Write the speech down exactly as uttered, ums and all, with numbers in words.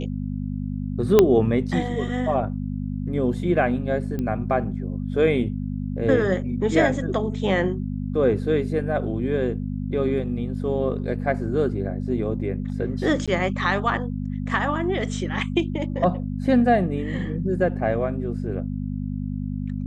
可是我没记错的话，纽西兰应该是南半球，所以，呃，对，纽西兰是冬天。对，所以现在五月、六月，您说开始热起来是有点神奇。热起来，台湾，台湾热起来。哦，现在您您是在台湾就是了。